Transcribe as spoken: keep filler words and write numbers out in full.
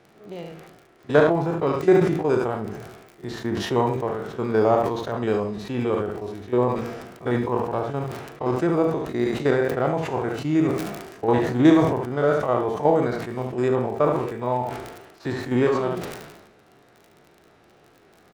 Bien. Ya podemos hacer cualquier tipo de trámite. Inscripción, corrección de datos, cambio de domicilio, reposición, reincorporación. Cualquier dato que queramos corregir o inscribirnos por primera vez para los jóvenes que no pudieron votar porque no se inscribieron.